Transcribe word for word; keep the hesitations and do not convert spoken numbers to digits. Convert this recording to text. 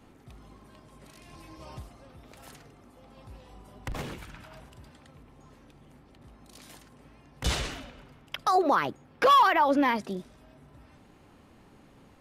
Oh my God, that was nasty.